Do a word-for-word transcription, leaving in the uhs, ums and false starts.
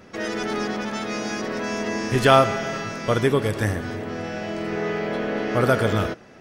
हिजाब पर्दे को कहते हैं। पर्दा करना